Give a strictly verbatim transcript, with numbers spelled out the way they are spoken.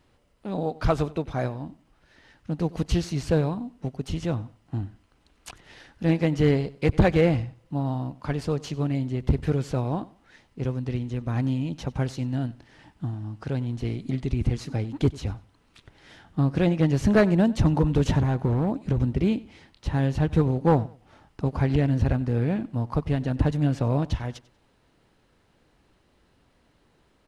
어, 가서 또 봐요. 그럼 또 고칠 수 있어요? 못 고치죠? 응. 그러니까 이제 애타게 뭐 관리소 직원의 이제 대표로서 여러분들이 이제 많이 접할 수 있는 어, 그런 이제 일들이 될 수가 있겠죠. 어, 그러니까 이제 승강기는 점검도 잘하고 여러분들이 잘 살펴보고 또 관리하는 사람들 뭐 커피 한 잔 타주면서 잘